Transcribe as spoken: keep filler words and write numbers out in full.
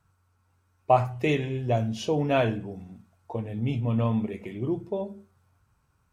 Pastel lanzó un álbum con el mismo nombre que el grupo.